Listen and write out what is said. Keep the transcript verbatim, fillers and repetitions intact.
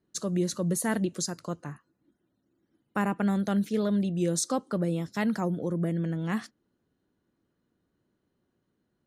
bioskop besar di pusat kota. Para penonton film di bioskop kebanyakan kaum urban menengah